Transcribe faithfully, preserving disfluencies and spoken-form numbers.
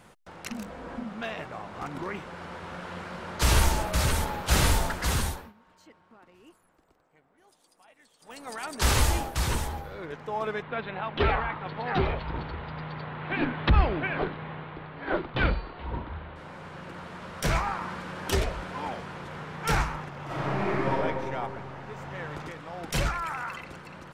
Man, I'm hungry. Watch it, buddy. Can real spiders swing around the city? Oh, the thought of it doesn't help me arachnophobia. Leg shopping. This hair is getting old.